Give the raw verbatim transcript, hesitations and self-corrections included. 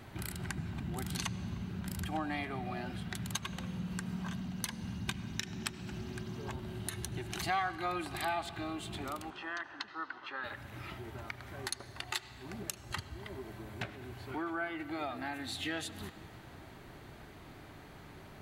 with the tornado winds. If the tower goes, the house goes too. Double check and triple check. We're ready to go. And that is just